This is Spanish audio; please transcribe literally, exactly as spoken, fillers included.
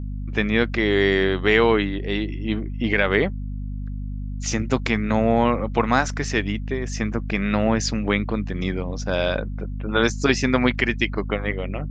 contenido que veo y, y, y- y grabé, siento que no, por más que se edite, siento que no es un buen contenido. O sea, t- tal vez estoy siendo muy crítico conmigo, ¿no?